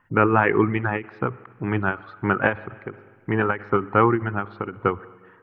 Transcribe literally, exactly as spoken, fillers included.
ده اللي هيقول مين هيكسب ومين هيخسر من الآخر كده، مين اللي هيكسب الدوري مين هيخسر الدوري.